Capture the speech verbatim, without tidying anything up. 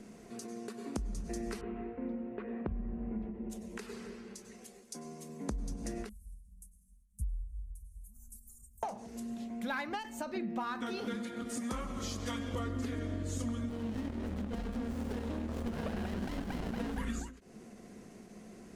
Climax अभी बाकी।